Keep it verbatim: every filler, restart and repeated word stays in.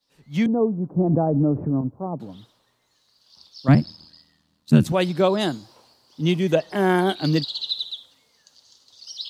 You know you can't diagnose your own problem, right? So that's why you go in and you do the uh, and the